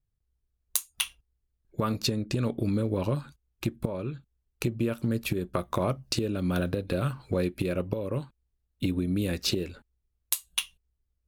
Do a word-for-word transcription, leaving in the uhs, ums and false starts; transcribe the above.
Wang ceng tye oume woko ki pol ki byek me cwer pa kot tye lamal adada wa i pyera aboro i wi mia acel.